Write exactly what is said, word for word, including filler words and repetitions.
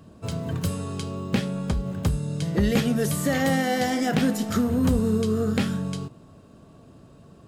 Les nuits me saignent à petits coups.